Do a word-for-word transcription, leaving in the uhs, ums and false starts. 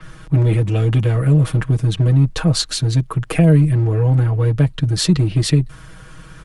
When we had loaded our elephant with as many tusks as it could carry and were on our way back to the city, he said,